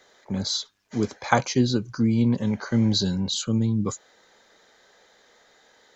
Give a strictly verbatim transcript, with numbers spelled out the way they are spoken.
with patches of green and crimson swimming before